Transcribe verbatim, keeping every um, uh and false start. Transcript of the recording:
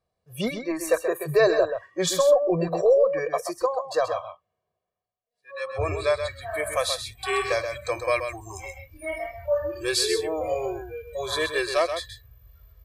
vie de certains fidèles. Ils sont au micro de Assistant Diarra. C'est des bonnes actes qui peuvent faciliter la vie temporelle pour nous. Mais si vous posez des actes